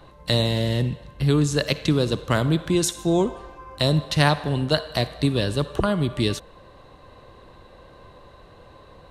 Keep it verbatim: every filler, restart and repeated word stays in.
and here is the active as a primary P S four, and tap on the active as a primary P S four.